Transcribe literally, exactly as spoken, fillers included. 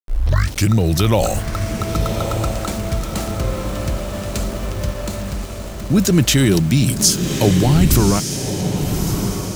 can mold it all. With the material beads, a wide variety